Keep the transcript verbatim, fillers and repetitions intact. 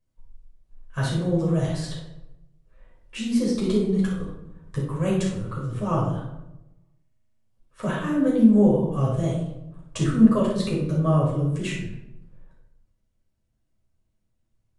As in all the rest, Jesus did in little the great work of the Father. For how many more are they to whom God has given the marvel of vision?